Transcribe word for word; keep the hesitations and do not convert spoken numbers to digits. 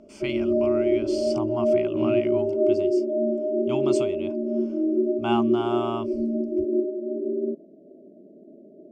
fel, bara det är ju samma fel varje gång. Precis. Jo, men så är det. Men... Uh...